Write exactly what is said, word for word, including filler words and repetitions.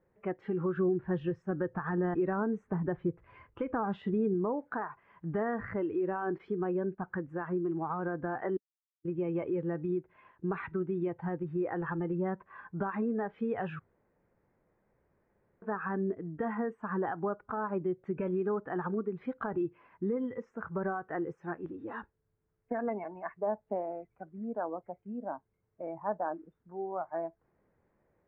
في الهجوم فجر السبت على إيران استهدفت ثلاثة وعشرين موقع داخل إيران، فيما ينتقد زعيم المعارضة يائير لبيد محدودية هذه العمليات. ضعينا في أجواء عن دهس على أبواب قاعدة جاليلوت العمود الفقري للاستخبارات الإسرائيلية. فعلا يعني أحداث كبيرة وكثيرة هذا الأسبوع